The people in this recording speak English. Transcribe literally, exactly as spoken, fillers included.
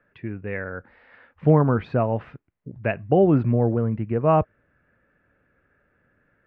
to their former self that Bull is more willing to give up.